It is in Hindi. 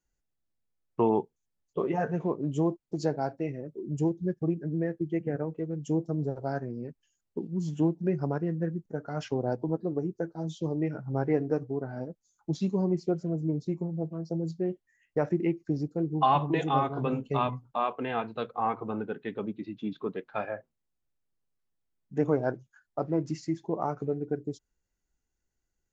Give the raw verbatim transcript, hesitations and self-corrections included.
तो तो यार देखो, जोत तो जगाते हैं, तो जोत में थोड़ी, मैं तो ये कह रहा हूँ कि अगर जोत हम जगा रहे हैं तो उस जोत में हमारे अंदर भी प्रकाश हो रहा है, तो मतलब वही प्रकाश जो हमें हमारे अंदर हो रहा है, उसी को हम ईश्वर समझ लें, उसी को हम भगवान समझ लें, या फिर एक फिजिकल रूप में हमें आपने जो आंख भगवान बंद दिखेंगे। आप आपने आज तक आंख बंद करके कभी किसी चीज को देखा है? देखो यार, अब मैं जिस चीज को आंख बंद करके